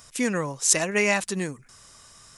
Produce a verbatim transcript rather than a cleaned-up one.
Funeral, Saturday afternoon.